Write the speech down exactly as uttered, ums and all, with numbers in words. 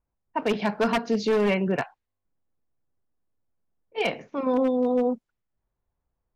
多分ひゃくはちじゅうえんぐらい。で、その、